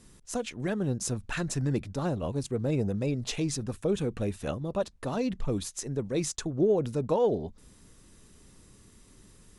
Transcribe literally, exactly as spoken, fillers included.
Such remnants of pantomimic dialogue as remain in the main chase of the photoplay film are but guideposts in the race toward the goal.